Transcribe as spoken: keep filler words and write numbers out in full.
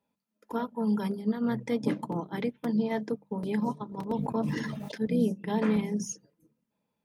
twagonganye n'amategeko ariko ntiyadukuyeho amaboko turiga neza